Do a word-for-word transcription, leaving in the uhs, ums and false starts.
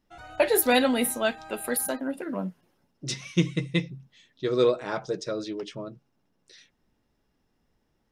I just randomly select the first, second, or third one. Do you have a little app that tells you which one?